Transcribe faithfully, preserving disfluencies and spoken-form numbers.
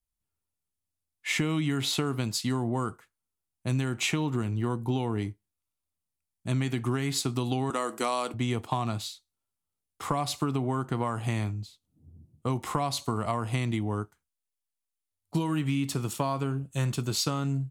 Show your servants your work, and their children your glory. And may the grace of the Lord our God be upon us. Prosper the work of our hands. O prosper our handiwork. Glory be to the Father, and to the Son,